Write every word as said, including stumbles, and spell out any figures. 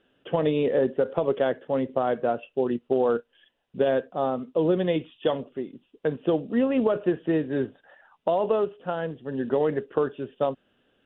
twenty. It's a Public Act twenty-five dash forty-four that um, eliminates junk fees. And so really what this is is all those times when you're going to purchase something